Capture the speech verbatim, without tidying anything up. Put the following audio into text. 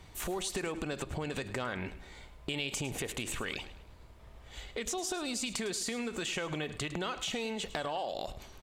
forced it open at the point of a gun in eighteen fifty-three. It's also easy to assume that the shogunate did not change at all